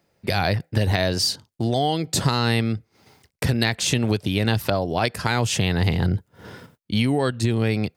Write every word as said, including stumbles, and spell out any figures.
guy that has long time connection with the N F L, like Kyle Shanahan, you are doing